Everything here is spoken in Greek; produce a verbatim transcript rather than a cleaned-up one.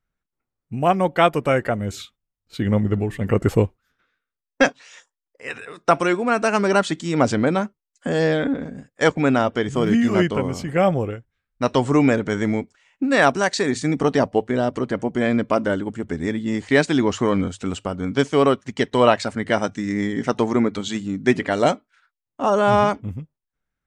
Μάνο κάτω τα έκανες. Συγγνώμη, δεν μπορούσα να κρατηθώ. Τα προηγούμενα τα είχαμε γράψει εκεί μαζεμένα. Ε, έχουμε ένα περιθώριο εκεί να το, σιγά, μωρέ. να το βρούμε, ρε παιδί μου. Ναι, απλά ξέρεις, είναι η πρώτη απόπειρα. Πρώτη απόπειρα είναι πάντα λίγο πιο περίεργη. Χρειάζεται λίγος χρόνος, τέλος πάντων. Δεν θεωρώ ότι και τώρα ξαφνικά θα, τη, θα το βρούμε το ζύγι ντε και καλά. Αλλά mm-hmm.